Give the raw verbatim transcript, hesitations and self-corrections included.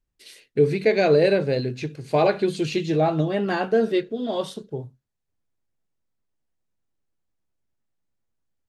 Eu vi que a galera, velho, tipo, fala que o sushi de lá não é nada a ver com o nosso, pô.